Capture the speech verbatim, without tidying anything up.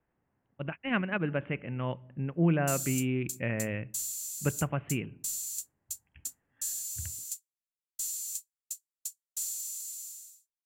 وضحناها من قبل بس هيك انه نقولها ب آه بالتفاصيل.